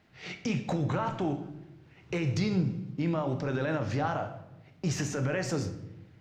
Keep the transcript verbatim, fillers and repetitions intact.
И когато един има определена вяра и се събере с